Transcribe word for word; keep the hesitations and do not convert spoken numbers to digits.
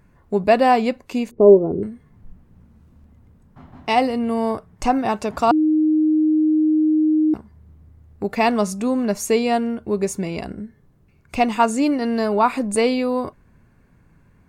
وبدأ يبكي فورا. قال إنه تم اعتقال وكان مصدوم نفسيا وجسميا. كان حزين إن واحد زيه